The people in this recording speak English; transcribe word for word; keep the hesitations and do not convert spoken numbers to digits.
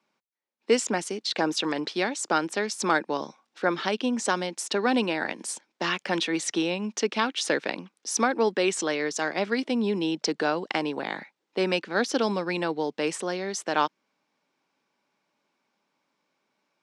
This message comes from N P R sponsor Smartwool. From hiking summits to running errands, backcountry skiing to couch surfing, Smartwool base layers are everything you need to go anywhere. They make versatile merino wool base layers that all